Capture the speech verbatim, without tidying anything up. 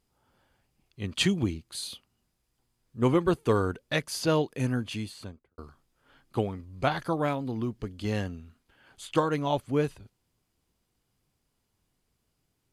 in two weeks, November third, Xcel Energy Center, going back around the loop again, starting off with